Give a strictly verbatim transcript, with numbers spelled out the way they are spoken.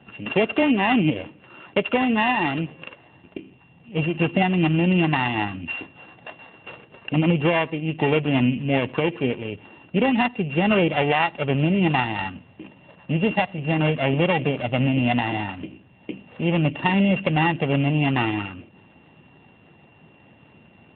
What's going on here? What's going on is it's forming ammonium ions. And let me draw out the equilibrium more appropriately. You don't have to generate a lot of ammonium ion. You just have to generate a little bit of ammonium ion. Even the tiniest amount of ammonium ion.